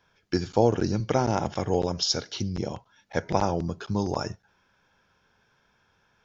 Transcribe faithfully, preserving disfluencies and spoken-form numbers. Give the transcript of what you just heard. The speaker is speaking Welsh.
Bydd fory yn braf ar ôl amser cinio, heblaw am y cymylau.